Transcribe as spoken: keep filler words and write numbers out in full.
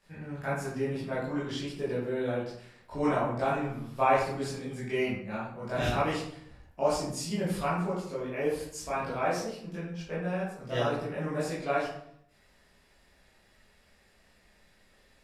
kannst du dir nicht mehr, coole Geschichte, der will halt Kona. Und dann war ich so ein bisschen in the game. Ja? Und dann habe ich aus dem Ziel in Frankfurt, ich glaube elf zweiunddreißig mit dem Spenderherz, und dann ja. habe ich dem Endomessi gleich